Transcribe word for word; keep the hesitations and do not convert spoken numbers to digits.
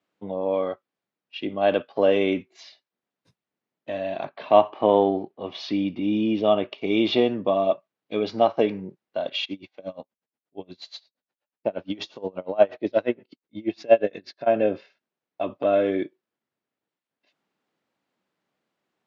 or she might have played uh, a couple of C Ds on occasion, but it was nothing that she felt was kind of useful in her life. Because I think you said it, it's kind of about